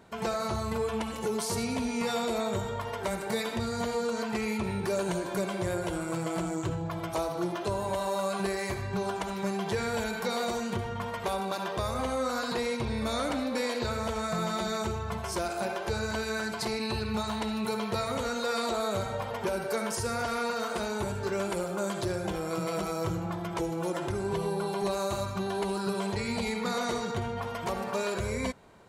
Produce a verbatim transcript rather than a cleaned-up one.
Tahun usia kakek meninggalkannya, Abu Thalib pun menjaga, paman paling membela. Saat kecil menggembala, dagang saat remaja. Umur dua puluh lima memberi